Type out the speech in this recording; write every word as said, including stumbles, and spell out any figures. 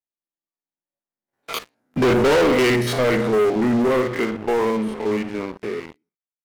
The Ballgame cycle reworked Boron's original take.